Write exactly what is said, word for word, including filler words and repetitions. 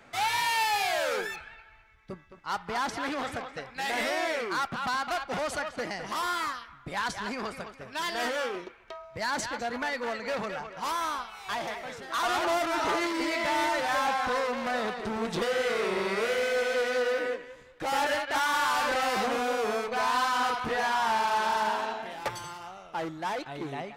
तो आप व्यास नहीं हो सकते, नहीं। आप वादक हो सकते हैं, हाँ। व्यास नहीं हो सकते, नहीं। व्यास के गरिमा एक अलगे होला, हाँ। अमर भी गाया तो मैं तुझे करता रहूंगा प्यार। I like it.